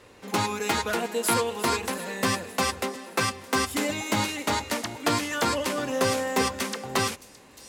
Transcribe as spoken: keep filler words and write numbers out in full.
Vorrei para te solo per te.